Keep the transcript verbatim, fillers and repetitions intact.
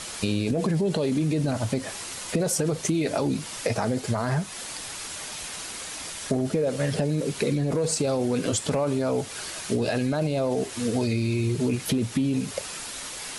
ممكن يكونوا طيبين جدا على فكره، في ناس طيبه كتير قوي اتعاملت معاها وكده، من روسيا واستراليا والمانيا والفلبين،